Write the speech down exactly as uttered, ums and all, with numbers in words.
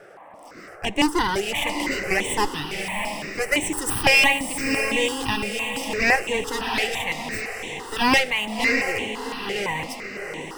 Above all, you should keep your supper, for this is a sign between me and you throughout your generations, that I may know you, the Lord.